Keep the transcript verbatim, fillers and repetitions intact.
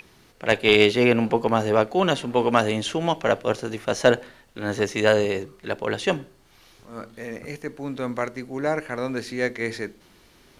para que lleguen un poco más de vacunas, un poco más de insumos para poder satisfacer las necesidades de la población. Bueno, en este punto en particular, Jardón decía que se